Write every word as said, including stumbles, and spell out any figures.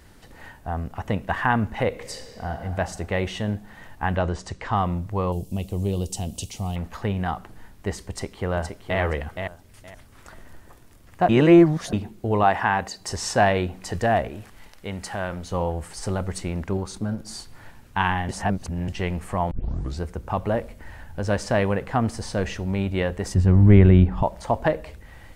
Um, I think the hand-picked uh, investigation and others to come will make a real attempt to try and clean up this particular, particular area. area. That's really all I had to say today in terms of celebrity endorsements and messaging from of the public. As I say, when it comes to social media, this is a really hot topic.